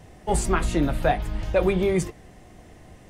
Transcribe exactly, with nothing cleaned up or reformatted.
smashing effect that we used